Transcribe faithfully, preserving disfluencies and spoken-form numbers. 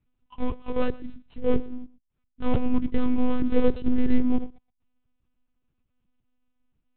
abashyigikiye n'abo mu muryango wanjye bakirimo